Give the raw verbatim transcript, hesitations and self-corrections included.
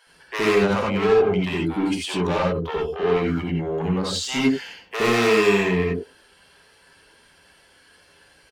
えー、中身を見ていく必要があるというふうにも思いますし、えー